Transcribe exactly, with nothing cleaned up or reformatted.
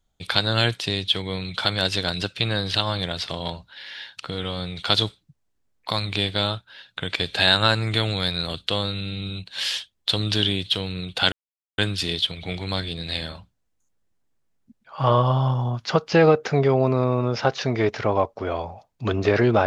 가능할지 조금 감이 아직 안 잡히는 상황이라서 그런 가족 관계가 그렇게 다양한 경우에는 어떤 점들이 좀 다른지 좀 궁금하기는 해요. 아, 첫째 같은 경우는 사춘기에 들어갔고요. 문제를